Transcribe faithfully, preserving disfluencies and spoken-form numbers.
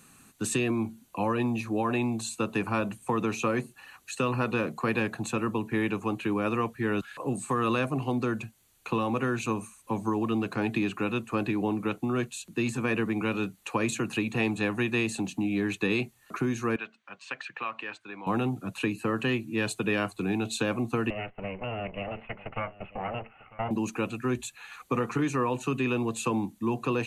the same orange warnings that they've had further south. We still had a, quite a considerable period of wintry weather up here. Over eleven hundred kilometres of, of road in the county is gridded, twenty-one gritting routes. These have either been gridded twice or three times every day since New Year's Day. Crews routed at six o'clock yesterday morning, at three thirty, yesterday afternoon at seven thirty. Yesterday again at six o'clock this morning. On those gridded routes. But our crews are also dealing with some local issues.